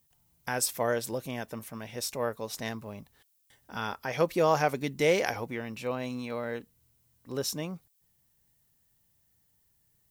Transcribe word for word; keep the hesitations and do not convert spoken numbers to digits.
as far as looking at them from a historical standpoint. Uh, I hope you all have a good day. I hope you're enjoying your listening.